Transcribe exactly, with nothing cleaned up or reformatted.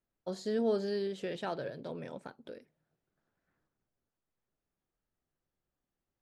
老师或是学校的人都没有反对。